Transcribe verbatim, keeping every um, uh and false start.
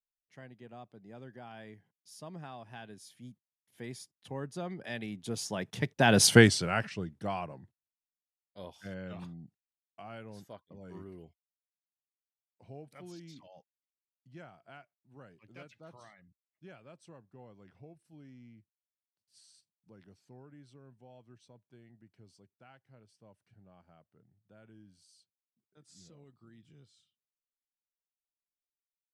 trying to get up, and the other guy somehow had his feet faced towards him, and he just like kicked at his face and actually got him. Oh, and God. I don't it's fucking like, brutal. Hopefully, that's assault. yeah, at, right. Like, that's that, a that's, crime. Yeah, that's where I'm going. Like, hopefully, like authorities are involved or something, because like that kind of stuff cannot happen. That is, that's so know. egregious.